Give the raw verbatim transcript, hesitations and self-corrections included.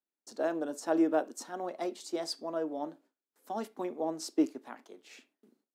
Today I'm going to tell you about the Tannoy H T S one oh one five point one speaker package.